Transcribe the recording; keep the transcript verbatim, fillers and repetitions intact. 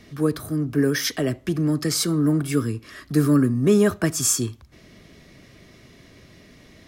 Boîte ronde bloche à la pigmentation longue durée, devant le meilleur pâtissier.